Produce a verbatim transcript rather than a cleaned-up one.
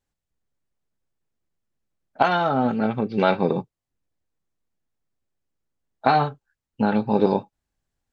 ああ、なるほど、なるほど。ああ、なるほど。